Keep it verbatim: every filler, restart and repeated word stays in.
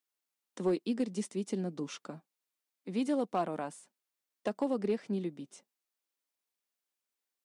Твой Игорь действительно душка. Видела пару раз. Такого грех не любить.